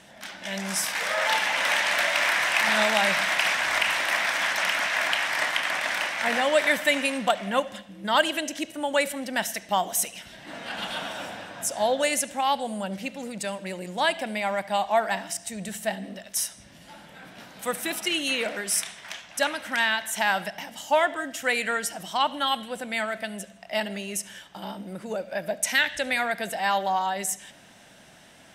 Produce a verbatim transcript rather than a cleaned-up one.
And, you know, I, I know what you're thinking, but nope, not even to keep them away from domestic policy. It's always a problem when people who don't really like America are asked to defend it. For fifty years, Democrats have, have harbored traitors, have hobnobbed with Americans' enemies, um, who have, have attacked America's allies.